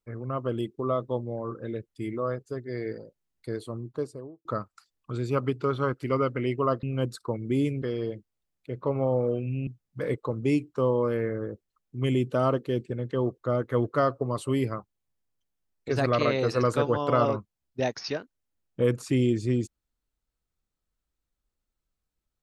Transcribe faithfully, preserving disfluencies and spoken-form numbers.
Es una película como el estilo este que, que son que se busca. No sé si has visto esos estilos de película, que un ex convicto, que, que es como un ex convicto, eh, un militar que tiene que buscar, que busca como a su hija, que se Esa la, ra- que que se es la como secuestraron. de acción. Eh, sí, sí,